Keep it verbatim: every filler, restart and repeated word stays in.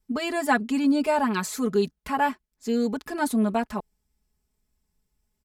बै रोजाबगिरिनि गारांआ सुर गैथारा, जोबोद खोनासंनो बाथाव।